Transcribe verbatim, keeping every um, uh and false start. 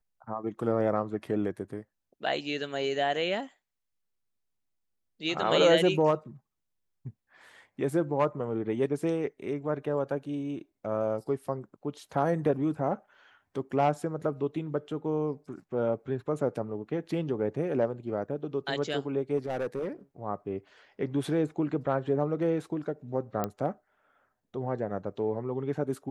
हाँ बिल्कुल भाई, आराम से खेल लेते थे। भाई ये तो मजेदार है यार। ये तो हाँ मतलब ऐसे मजेदारी। बहुत, जैसे बहुत मेमोरी रही है। जैसे एक बार क्या हुआ था कि अ, कोई फंक कुछ था, इंटरव्यू था। तो क्लास से मतलब दो तीन बच्चों को, प्रिंसिपल सर थे हम लोगों के, चेंज हो गए थे, इलेवेंथ की बात है, तो दो तीन अच्छा। बच्चों को लेके जा रहे थे वहाँ पे। एक दूसरे स्कूल के ब्रांच पे था, हम लोग के स्कूल का बहुत ब्रांच था, तो वहाँ जाना था। तो हम लोग उनके साथ